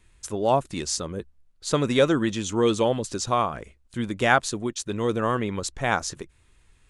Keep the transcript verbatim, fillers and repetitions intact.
the loftiest summit, some of the other ridges rose almost as high, through the gaps of which the Northern Army must pass if it